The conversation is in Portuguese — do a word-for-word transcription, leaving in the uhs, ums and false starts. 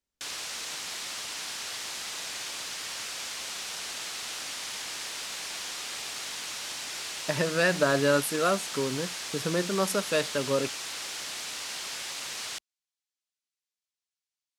É verdade, ela se lascou, né? Principalmente a nossa festa agora.